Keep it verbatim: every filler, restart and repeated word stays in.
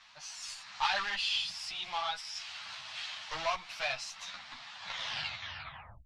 Irish Sea Moss Lumpfest.